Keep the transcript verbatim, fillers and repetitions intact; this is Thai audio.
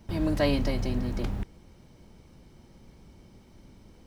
เฮ้ยมึงใจเย็นใจเย็นใจเย็น